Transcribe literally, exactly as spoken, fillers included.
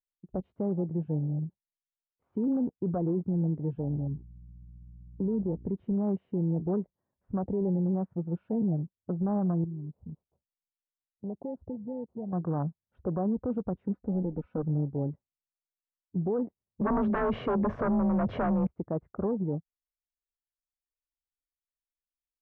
предпочтя его движением, сильным и болезненным движением. Люди, причиняющие мне боль, смотрели на меня с возвышением, зная мою немощность. Но кое-что сделать я могла, чтобы они тоже почувствовали душевную боль. Боль, вынуждающая бессонными ночами истекать кровью,